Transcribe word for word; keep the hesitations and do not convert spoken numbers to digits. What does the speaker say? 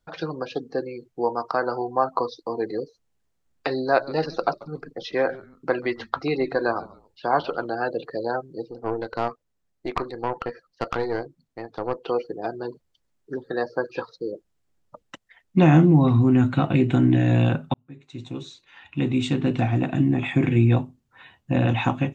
أكثر ما شدني هو ما قاله ماركوس أوريليوس: "لا لا تتأثر بالأشياء بل بتقديرك لها". شعرت أن هذا الكلام يظهر لك في كل موقف تقريبا، من التوتر في العمل إلى الخلافات الشخصية. نعم، وهناك أيضا آه، أبيكتيتوس الذي شدد على أن الحرية آه، الحقيقية